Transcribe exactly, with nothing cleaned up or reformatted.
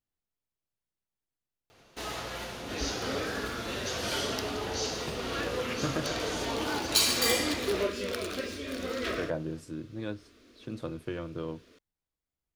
的感觉是那个宣传的费用都